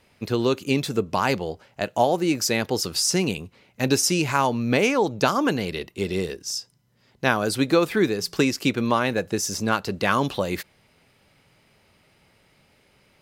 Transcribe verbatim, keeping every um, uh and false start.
to look into the Bible at all the examples of singing and to see how male-dominated it is. Now, as we go through this, please keep in mind that this is not to downplay